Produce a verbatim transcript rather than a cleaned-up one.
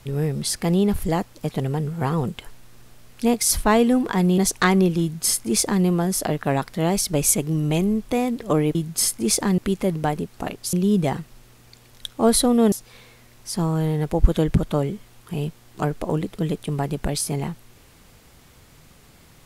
worms. Kanina flat, ito naman round. Next, phylum Annelids. These animals are characterized by segmented or repeated these unrepeated body parts. Annelida, also known as, so napuputol-putol, okay, or paulit-ulit yung body parts nila.